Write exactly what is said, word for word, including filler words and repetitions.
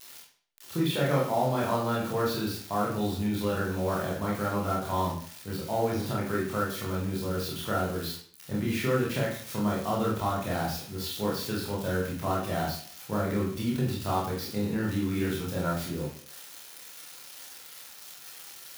Please check out all my online courses, articles, newsletter, and more at mike reno dot com. There's always a ton of great perks for my newsletter subscribers. And be sure to check for my other podcast, the Sports Physical Therapy Podcast, where I go deep into topics and interview leaders within our field.